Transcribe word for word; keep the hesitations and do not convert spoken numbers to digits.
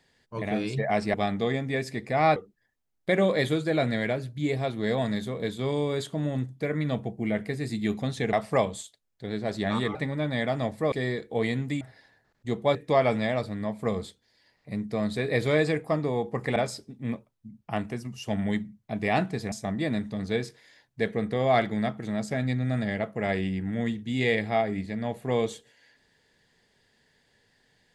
Eran Ok. hacia bando hoy en día es que cada... Pero eso es de las neveras viejas, weón. Eso, eso es como un término popular que se siguió con Cerveza Frost. Entonces hacían hielo. Ajá. Tengo una nevera no frost que hoy en día yo puedo, todas las neveras son no frost. Entonces, eso debe ser cuando, porque las no- antes son muy, de antes eran también. Entonces, de pronto alguna persona está vendiendo una nevera por ahí muy vieja y dice no frost.